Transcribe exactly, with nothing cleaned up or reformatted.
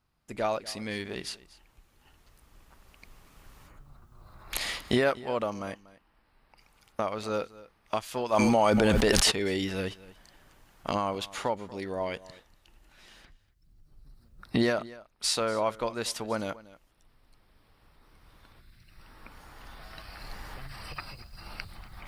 the Galaxy movies. Yep, well done, mate. That was it. I thought that might have been a bit too easy. And I was probably right. Yeah, so I've got this to win it.